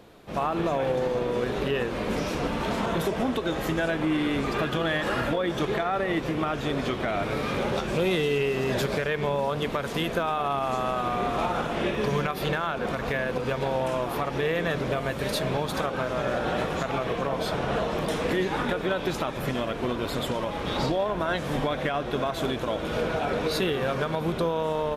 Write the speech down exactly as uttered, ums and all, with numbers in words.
Palla o il piede? A questo punto che finale di stagione vuoi giocare e ti immagini di giocare? Noi giocheremo ogni partita come una finale perché dobbiamo far bene, dobbiamo metterci in mostra per, per l'anno prossimo. Che campionato è stato finora quello del Sassuolo? Buono ma anche con qualche alto e basso di troppo? Sì, abbiamo avuto